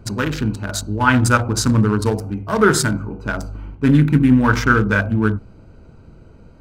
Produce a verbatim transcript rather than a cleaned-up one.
isolation test lines up with some of the results of the other central test, then you can be more assured that you were